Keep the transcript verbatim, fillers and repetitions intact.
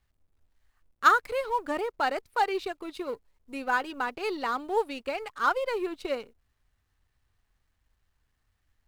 આખરે હું ઘરે પરત ફરી શકું છું. દિવાળી માટે લાંબુ વીકએન્ડ આવી રહ્યું છે.